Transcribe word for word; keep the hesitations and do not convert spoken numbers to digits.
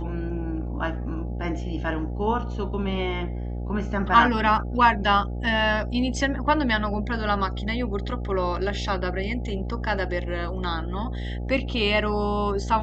Pensi di fare un corso? Come, come stai imparando? Allora, guarda, eh, inizialmente quando mi hanno comprato la macchina, io purtroppo l'ho lasciata praticamente intoccata per un anno perché ero, stavo